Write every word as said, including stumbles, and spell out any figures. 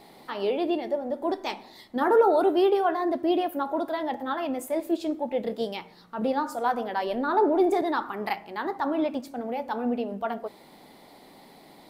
நான் எழுதினதை வந்து கொடுத்தேன். நடுவில் ஒரு வீடியோவில் அந்த பிடிஎஃப் நான் கொடுக்கலங்கிறதுனால என்ன செல்ஃபிஷ்னு கூப்பிட்டு இருக்கீங்க அப்படிலாம் சொல்லாதீங்கடா. என்னால் முடிஞ்சது நான் பண்ணுறேன். என்னால் தமிழில் டீச் பண்ண முடியாது, தமிழ் மீடியம் இம்பார்ட்டன்ட்